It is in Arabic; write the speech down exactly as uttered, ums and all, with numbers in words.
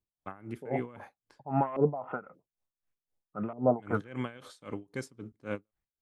أنا عندي فريق هم واحد. هم أربع فرق اللي عملوا من كده. غير ما يخسر وكسب الد